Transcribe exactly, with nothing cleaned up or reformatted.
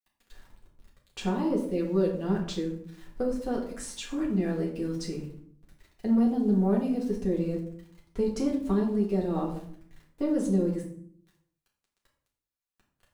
Try as they would not to, both felt extraordinarily guilty. And when on the morning of the thirtieth they did finally get off, there was no ex-